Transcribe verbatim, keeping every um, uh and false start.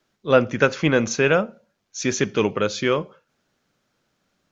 L'entitat financera, si accepta l'operació,